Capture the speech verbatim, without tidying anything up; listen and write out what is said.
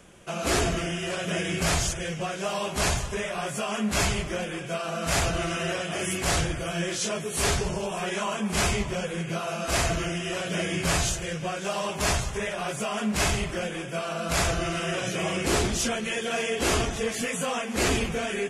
बला वक्त अजान की गर्दा शब सुबह अयान की गर्दा बला वक्त अजान की गर्दा शने लैला के खिजान की गर्दा